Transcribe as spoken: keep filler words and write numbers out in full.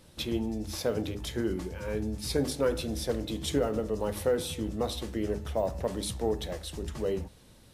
nineteen seventy-two, and since nineteen seventy-two I remember my first suit must have been a cloth, probably Sportex, which weighed